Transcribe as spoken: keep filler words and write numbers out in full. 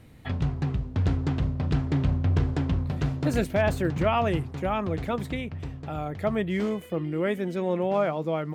This is Pastor Jolly John Lekumsky, uh, coming to you from New Athens, Illinois, although I'm